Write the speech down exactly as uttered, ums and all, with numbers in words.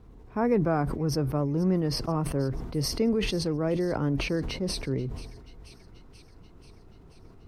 Hagenbach was a voluminous author, distinguished as a writer on church history.